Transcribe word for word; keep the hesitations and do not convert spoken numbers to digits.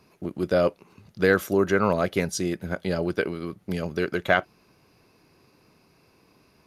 w- without their floor general, I can't see it. You know, with, it, with you know their their cap.